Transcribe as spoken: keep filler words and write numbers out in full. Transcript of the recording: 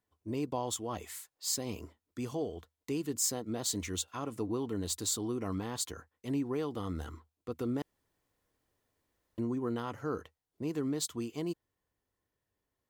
Nabal's wife, saying, Behold, David sent messengers out of the wilderness to salute our master, and he railed on them, but the men and we were not hurt, neither missed we any